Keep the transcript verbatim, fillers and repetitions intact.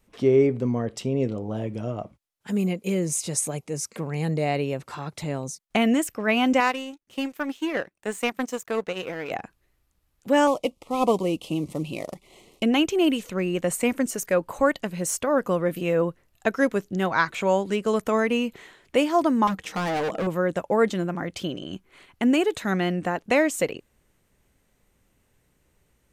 gave the martini the leg up. I mean, it is just like this granddaddy of cocktails. And this granddaddy came from here, the San Francisco Bay Area. Well, it probably came from here. In nineteen eighty-three, the San Francisco Court of Historical Review, a group with no actual legal authority, they held a mock trial over the origin of the martini, and they determined that their city,